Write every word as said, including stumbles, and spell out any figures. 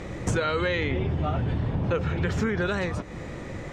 Zoe. The, the food are nice.